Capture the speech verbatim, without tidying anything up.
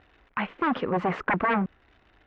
I think it was Escarbron.